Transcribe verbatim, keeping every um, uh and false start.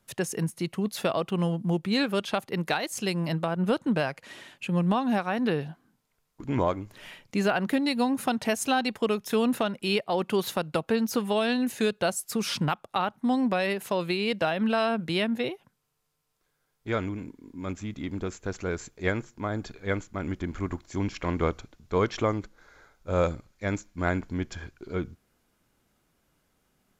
des Instituts für Automobilwirtschaft in Geislingen in Baden-Württemberg. Schönen guten Morgen, Herr Reindl. Guten Morgen. Diese Ankündigung von Tesla, die Produktion von E-Autos verdoppeln zu wollen, führt das zu Schnappatmung bei V W, Daimler, B M W? Ja, nun, man sieht eben, dass Tesla es ernst meint, ernst meint mit dem Produktionsstandort Deutschland, äh, ernst meint mit äh,